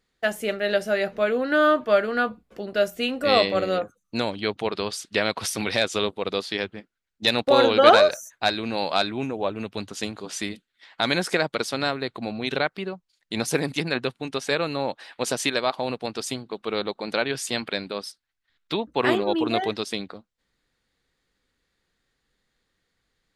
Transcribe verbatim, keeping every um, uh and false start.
Siempre los audios por uno, por uno punto cinco o por Eh, dos. no, yo por dos, ya me acostumbré a solo por dos, fíjate. Ya no puedo ¿Por volver al, dos? al uno, al uno o al uno punto cinco, sí. A menos que la persona hable como muy rápido y no se le entienda el dos punto cero, no, o sea, sí le bajo a uno punto cinco, pero de lo contrario siempre en dos. ¿Tú por Ay, uno o por uno mira. punto cinco?